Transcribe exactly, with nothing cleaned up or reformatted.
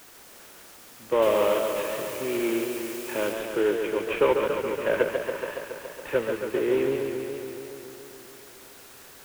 but he had spiritual children. He had Timothy,